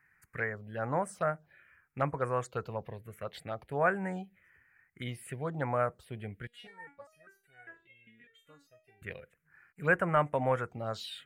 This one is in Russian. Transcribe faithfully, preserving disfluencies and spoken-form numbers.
спреев для носа. Нам показалось, что это вопрос достаточно актуальный. И сегодня мы обсудим причины, последствия и что с этим делать. И в этом нам поможет наш